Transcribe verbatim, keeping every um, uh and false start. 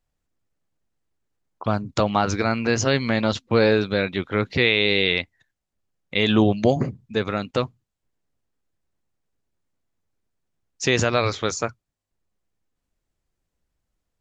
Cuanto más grande soy, menos puedes ver. Yo creo que el humo, de pronto. Sí, esa es la respuesta.